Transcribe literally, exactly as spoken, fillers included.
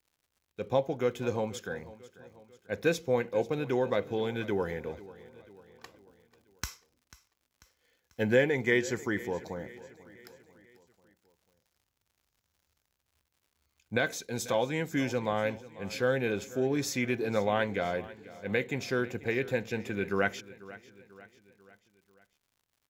The pump will go to the home screen. At this point, open the door by pulling the door handle. And then engage the free flow clamp. Next, install the infusion line, ensuring it is fully seated in the line guide and making sure to pay attention to the direction.